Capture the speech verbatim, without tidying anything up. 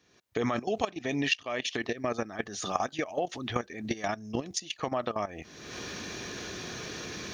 Wenn mein Opa die Wände streicht, stellt er immer sein altes Radio auf und hört N D R neunzig Komma drei.